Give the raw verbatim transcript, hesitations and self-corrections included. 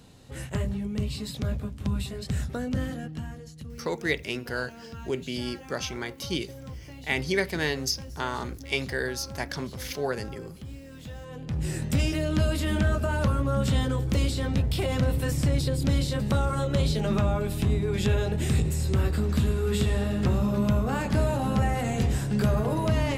Appropriate anchor would be brushing my teeth, and he recommends um, anchors that come before the new. The delusion of our emotional vision became a facetious mission for a mission of our refusion. It's my conclusion. Oh, I go away, go away.